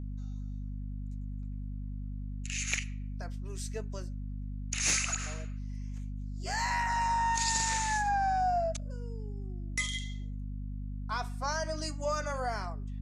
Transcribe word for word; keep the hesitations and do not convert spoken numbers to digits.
Tapos kapag yeah! I finally won a round.